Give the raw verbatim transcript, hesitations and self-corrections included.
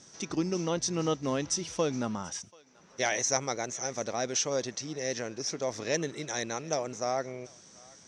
die Gründung neunzehnhundertneunzig folgendermaßen. Ja, ich sag mal ganz einfach, drei bescheuerte Teenager in Düsseldorf rennen ineinander und sagen,